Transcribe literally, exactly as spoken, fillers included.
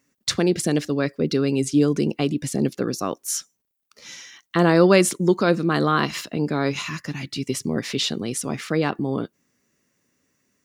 twenty percent of the work we're doing is yielding eighty percent of the results. And I always look over my life and go, how could I do this more efficiently so I free up more